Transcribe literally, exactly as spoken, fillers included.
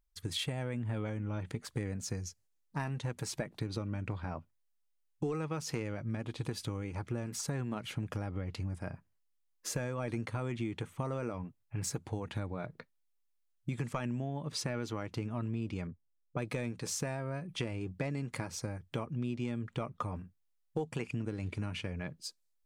with sharing her own life experiences and her perspectives on mental health. All of us here at Meditative Story have learned so much from collaborating with her, so I'd encourage you to follow along and support her work. You can find more of Sarah's writing on Medium by going to sarah j benincasa dot medium dot com or clicking the link in our show notes.